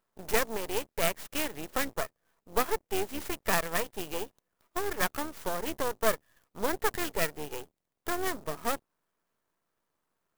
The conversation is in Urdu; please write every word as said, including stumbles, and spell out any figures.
جب میرے ٹیکس کے ریفنڈ پر بہت تیزی سے کارروائی کی گئی اور رقم فوری طور پر منتقل کر دی گئی تو میں بہت